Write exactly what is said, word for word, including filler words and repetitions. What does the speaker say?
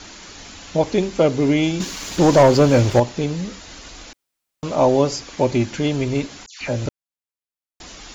fourteenth February two thousand fourteen, one hours forty-three minutes and